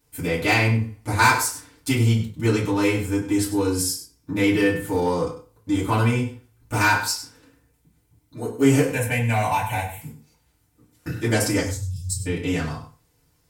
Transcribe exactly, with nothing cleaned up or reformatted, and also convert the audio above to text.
for their gain, perhaps. Did he really believe that this was needed for the economy? Perhaps. We There's been no I C A C investigation to E M R.